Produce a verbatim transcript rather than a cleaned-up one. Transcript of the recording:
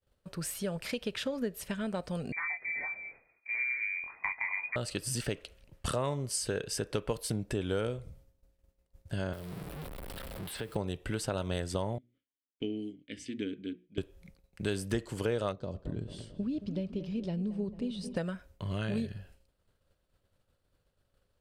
aussi. On crée quelque chose de différent dans ton... Dans ce que tu dis, fait que prendre ce, cette opportunité-là, euh, du fait qu'on est plus à la maison, pour essayer de, de, de, de se découvrir encore plus. Oui, puis d'intégrer de la nouveauté, justement. Ouais. Oui.